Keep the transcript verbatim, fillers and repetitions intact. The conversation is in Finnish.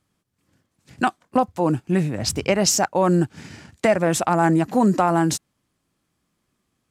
No loppuun lyhyesti. Edessä on terveysalan ja kunta-alan